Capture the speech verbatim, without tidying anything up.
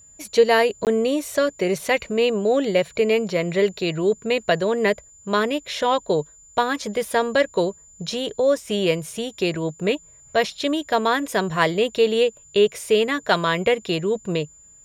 जुलाई उन्नीस सौ तिरसठ में मूल लेफ़्टिनेंट जनरल के रूप में पदोन्नत, मानेकशॉ को पाँच दिसंबर को जी ओ सी एन सी के रूप में पश्चिमी कमान संभालने के लिए एक सेना कमांडर के रूप में